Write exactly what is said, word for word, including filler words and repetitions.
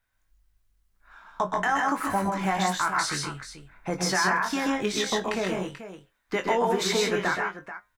Op elke front heerst actie. Het zaakje is oké. De officiële dag.